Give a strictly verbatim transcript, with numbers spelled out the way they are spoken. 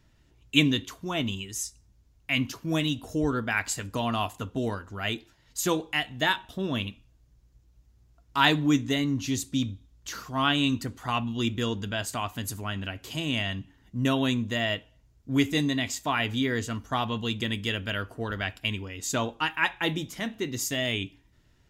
in the twenties and twenty quarterbacks have gone off the board, right? So at that point, I would then just be trying to probably build the best offensive line that I can, knowing that within the next five years, I'm probably going to get a better quarterback anyway. So I, I, I'd be tempted to say